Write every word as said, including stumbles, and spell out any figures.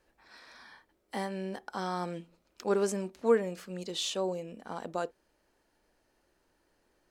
And um, what was important for me to show in uh, about